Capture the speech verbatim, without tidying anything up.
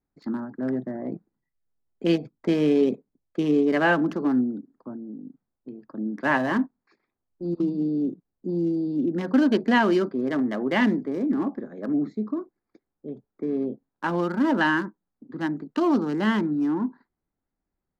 se llamaba Claudio Tadei, este, que grababa mucho con, con, eh, con Rada, y, y me acuerdo que Claudio, que era un laburante, ¿no? Pero era músico, este, ahorraba durante todo el año